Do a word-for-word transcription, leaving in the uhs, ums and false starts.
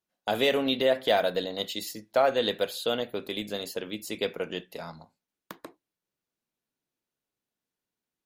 Avere un'idea chiara delle necessità delle persone che utilizzano i servizi che progettiamo.